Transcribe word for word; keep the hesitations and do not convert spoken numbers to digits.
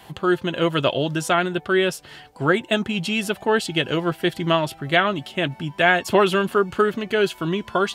improvement over the old design of the Prius. Great M P Gs, of course. You get over fifty miles per gallon. You can't beat that. As far as room for improvement goes, for me personally,